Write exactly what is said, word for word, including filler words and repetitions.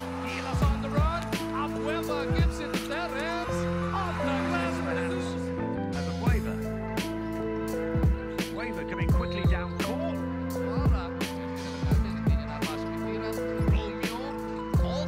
Gilas on the run. Abuela gives it to that hands. Off the glass pass. As a waiver. Waiver coming quickly down court.